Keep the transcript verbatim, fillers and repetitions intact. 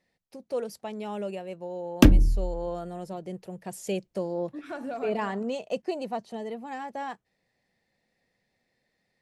tutto lo spagnolo che avevo messo, non lo so, dentro un cassetto per Madonna. anni e quindi faccio una telefonata.